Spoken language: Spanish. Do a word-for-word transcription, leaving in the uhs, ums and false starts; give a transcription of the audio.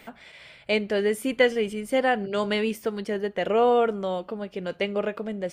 Entonces, si te soy sincera, no me he visto muchas de terror, no, como que no tengo recomendaciones